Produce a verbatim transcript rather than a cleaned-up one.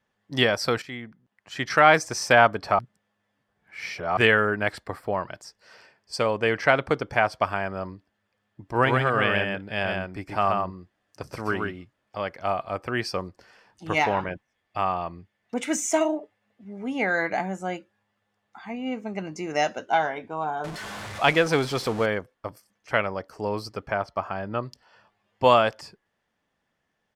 Yeah, so she she tries to sabotage their next performance. So they would try to put the past behind them, bring, bring her, her in, and, and become the three, three. like a, a threesome performance. Yeah. Um, Which was so weird. I was like, how are you even going to do that? But all right, go on. I guess it was just a way of, of trying to like close the past behind them. But